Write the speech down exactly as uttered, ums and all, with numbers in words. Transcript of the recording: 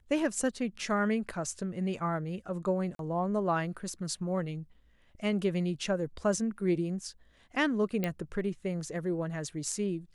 They have such a charming custom in the army of going along the line Christmas morning and giving each other pleasant greetings and looking at the pretty things everyone has received.